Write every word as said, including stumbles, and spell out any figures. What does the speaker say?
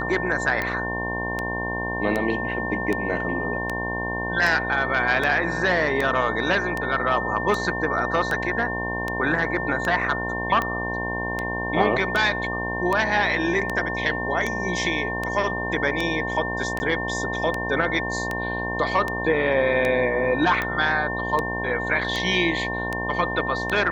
جبنة سايحة. ما انا مش بحب الجبنة يا عم بقى. لا بقى لا، ازاي يا راجل؟ لازم تجربها. بص بتبقى طاسة كده كلها جبنة سايحة بتتمط، ممكن بقى جواها اللي انت بتحبه، اي شيء، تحط بانيه، تحط ستريبس، تحط ناجتس، تحط لحمة، تحط فراخ شيش، تحط بسطرمة.